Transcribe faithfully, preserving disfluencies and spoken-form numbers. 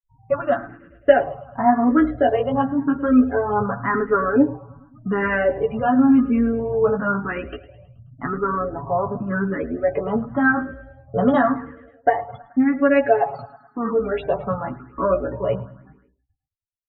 Here we go. So, I have a whole bunch of stuff. I even have some stuff from um, Amazon that if you guys want to do one of those, like, Amazon haul videos that you recommend stuff, let me know. But here's what I got for homeware stuff from, like, all over the place.